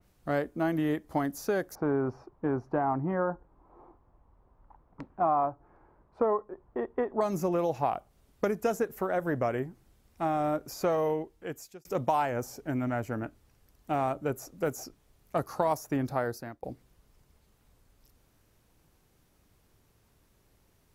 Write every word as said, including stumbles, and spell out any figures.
right? ninety-eight point six is, is down here. Uh, so it, it runs a little hot, but it does it for everybody. Uh, so it's just a bias in the measurement uh, that's, that's across the entire sample.